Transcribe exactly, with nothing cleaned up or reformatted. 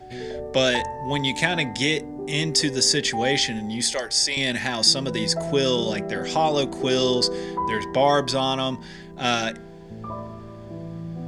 But when you kind of get into the situation and you start seeing how some of these quill, like they're hollow quills, there's barbs on them, uh,